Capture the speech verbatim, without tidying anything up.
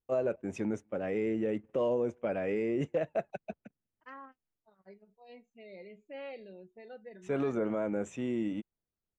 toda la atención es para ella y todo es para ella. Ah, ay, no puede ser, es celos, celos de Celos de hermana. hermana, sí.